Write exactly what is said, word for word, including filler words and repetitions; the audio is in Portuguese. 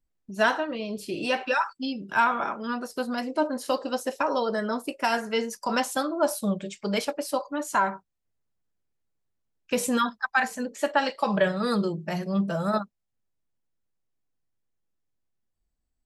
Exatamente. E a pior, e a- uma das coisas mais importantes foi o que você falou, né? Não ficar, às vezes, começando o assunto. Tipo, deixa a pessoa começar. Porque senão fica parecendo que você tá ali cobrando, perguntando.